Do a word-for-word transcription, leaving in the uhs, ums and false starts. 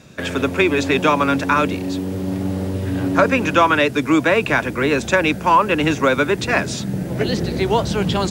for the previously dominant Audis. Hoping to dominate the Group A category is Tony Pond in his Rover Vitesse. Realistically, what sort of chance